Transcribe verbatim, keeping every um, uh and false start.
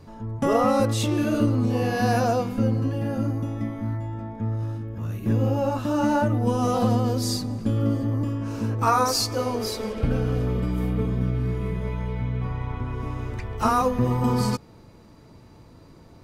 But you never knew why your heart was so blue. I stole some love from you. I was